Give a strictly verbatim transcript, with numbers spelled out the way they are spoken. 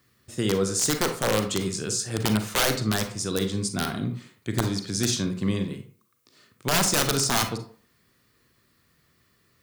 Thea was a secret follower of Jesus who had been afraid to make his allegiance known because of his position in the community. But once the other disciples